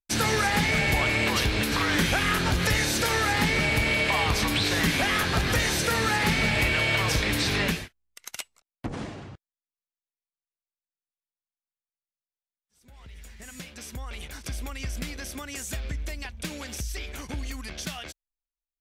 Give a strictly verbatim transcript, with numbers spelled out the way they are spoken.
And I made this money, this money is me, this money is everything I do and see. Who you to judge?